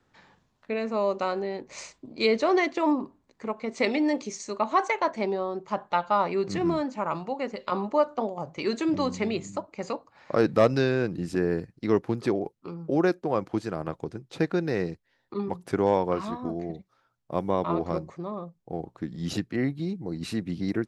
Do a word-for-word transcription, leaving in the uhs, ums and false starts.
그래서 나는 예전에 좀 그렇게 재밌는 기수가 화제가 되면 봤다가 음음. 요즘은 잘 안 보게 돼, 안 보였던 것 같아. 요즘도 음. 재미있어? 계속? 아니, 나는 이제 이걸 본지 응, 오랫동안 보진 않았거든. 최근에 막 응. 아, 들어와가지고 그래. 아마 아, 뭐 한 그렇구나. 어 그 이십일 기 뭐 이십이 기 이럴